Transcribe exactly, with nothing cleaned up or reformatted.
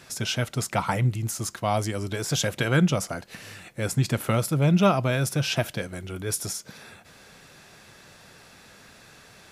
ist der Chef des Geheimdienstes quasi, also der ist der Chef der Avengers halt. Er ist nicht der First Avenger, aber er ist der Chef der Avenger. Der ist das